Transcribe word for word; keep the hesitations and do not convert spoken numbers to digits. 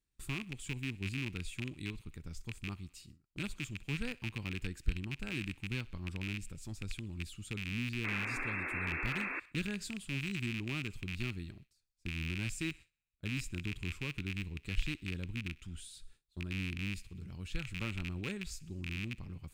Enfin, pour survivre aux inondations et autres catastrophes maritimes. Mais lorsque son projet, encore à l'état expérimental, est découvert par un journaliste à sensation dans les sous-sols du Muséum d'Histoire naturelle de Paris, les réactions sont vives et loin d'être bienveillantes. C'est vu menacée, Alice n'a d'autre choix que de vivre cachée et à l'abri de tous. Son ami et ministre de la Recherche, Benjamin Wells, dont le nom parlera